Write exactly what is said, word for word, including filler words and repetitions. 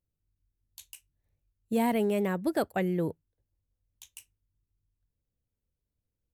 Yaron yana buga ƙwallo.